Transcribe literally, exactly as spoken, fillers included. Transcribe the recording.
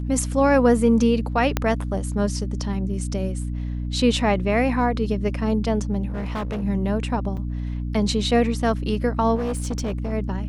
Miss Flora was indeed quite breathless most of the time these days. She tried very hard to give the kind gentlemen who were helping her no trouble, and she showed herself eager always to take their advice.